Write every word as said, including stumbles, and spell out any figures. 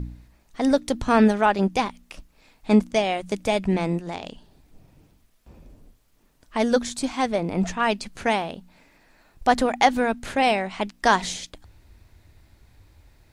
I looked upon the rotting deck, and there the dead men lay. I looked to heaven and tried to pray, but or ever a prayer had gushed